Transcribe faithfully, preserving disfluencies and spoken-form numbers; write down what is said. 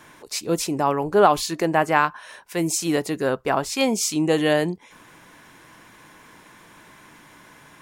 有请到荣哥老师跟大家分析了这个表现型的人。